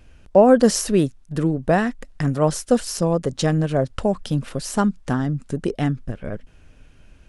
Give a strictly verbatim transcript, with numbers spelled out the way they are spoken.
All the suite drew back, and Rostov saw the general talking for some time to the emperor.